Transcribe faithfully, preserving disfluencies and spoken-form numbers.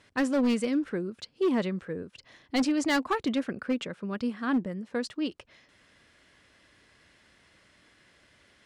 As Louisa improved, he had improved, and he was now quite a different creature from what he had been the first week.